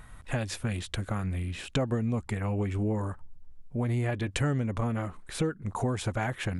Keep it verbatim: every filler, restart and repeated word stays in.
Tad's face took on the stubborn look it always wore when he had determined upon a certain course of action.